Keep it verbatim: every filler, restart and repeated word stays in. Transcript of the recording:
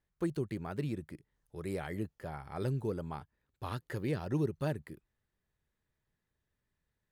குப்பை தொட்டி மாதிரி இருக்கு, ஒரே அழுக்கா அலங்கோலமா, பாக்கவே அருவருப்பா இருக்கு.